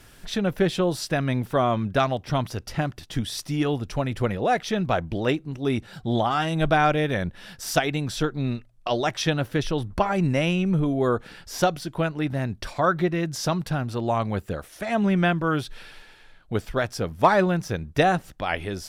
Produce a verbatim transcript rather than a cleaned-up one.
Election officials stemming from Donald Trump's attempt to steal the twenty twenty election by blatantly lying about it and citing certain election officials by name who were subsequently then targeted, sometimes along with their family members, with threats of violence and death by his